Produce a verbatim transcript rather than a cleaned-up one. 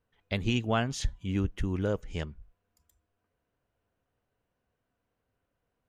and he wants you to love him.